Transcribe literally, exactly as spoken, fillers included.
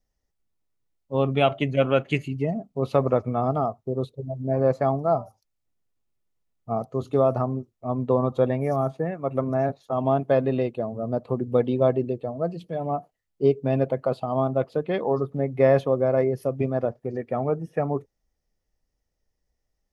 और भी आपकी जरूरत की चीजें वो सब रखना है ना। फिर उसके बाद मैं जैसे आऊंगा। हाँ, तो उसके बाद हम हम दोनों चलेंगे वहां से। मतलब मैं सामान पहले लेके आऊंगा, मैं थोड़ी बड़ी गाड़ी लेके आऊंगा जिसमें हम एक महीने तक का सामान रख सके, और उसमें गैस वगैरह ये सब भी मैं रख के लेके आऊंगा जिससे हम